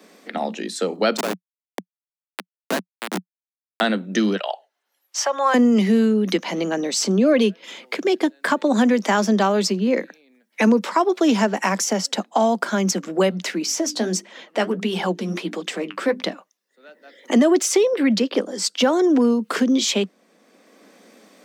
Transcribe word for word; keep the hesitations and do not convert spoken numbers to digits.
technology. So websites kind of do it all. Someone who, depending on their seniority, could make a couple hundred thousand dollars a year and would probably have access to all kinds of Web three systems that would be helping people trade crypto. And though it seemed ridiculous, John Wu couldn't shake